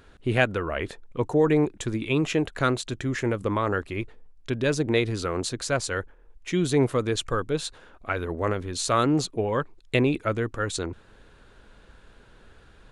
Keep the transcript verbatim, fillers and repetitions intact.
He had the right, according to the ancient constitution of the monarchy, to designate his own successor, choosing for this purpose either one of his sons or any other person.